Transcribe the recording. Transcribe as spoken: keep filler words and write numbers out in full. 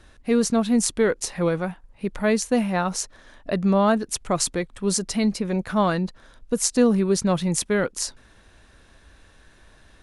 He was not in spirits, however. He praised their house, admired its prospect, was attentive and kind, but still he was not in spirits.